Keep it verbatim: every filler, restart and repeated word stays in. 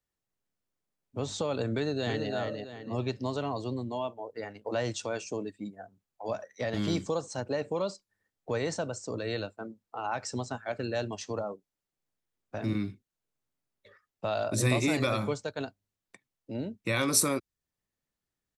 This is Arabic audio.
بص، هو الامبيدد يعني آه، من وجهة نظري انا اظن ان هو مو- يعني قليل شويه الشغل فيه. يعني هو يعني في امم. فرص، هتلاقي فرص كويسه بس قليله، فاهم؟ على عكس مثلا الحاجات اللي هي المشهوره قوي، فاهم؟ امم. فانت زي ايه اصلا بقى؟ الكورس ده كان. امم يعني مثلا